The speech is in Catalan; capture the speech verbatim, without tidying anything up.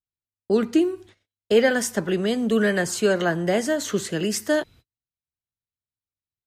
últim era l'establiment d'una nació irlandesa socialista